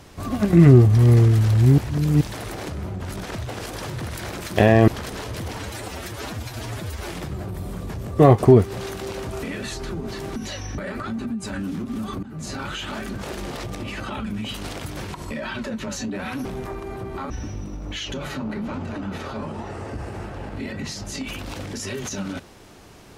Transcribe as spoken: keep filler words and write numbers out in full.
ähm. Oh, cool. Er ist tot. Er konnte mit seinem Blut noch im Zach schreiben. Ich frage mich, er hat etwas in der Hand. Stoff vom Gewand einer Frau. Wer ist sie? Seltsame